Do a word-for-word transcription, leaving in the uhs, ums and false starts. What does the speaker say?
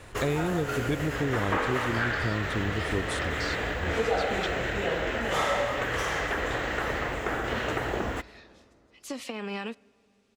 Aim of the biblical writers in recounting the footsteps. It's a family out of